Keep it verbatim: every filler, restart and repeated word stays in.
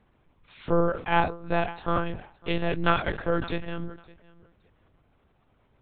for at that time it had not occurred to him